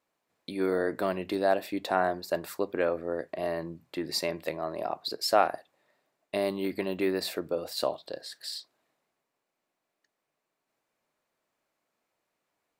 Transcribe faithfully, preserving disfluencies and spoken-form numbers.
you're going to do that a few times, then flip it over and do the same thing on the opposite side. And you're going to do this for both salt discs.